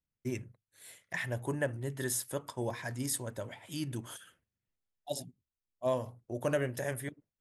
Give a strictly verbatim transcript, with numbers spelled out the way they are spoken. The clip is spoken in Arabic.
دين. احنا كنا بندرس فقه وحديث وتوحيد و... أصل- اه وكنا بنمتحن فيهم.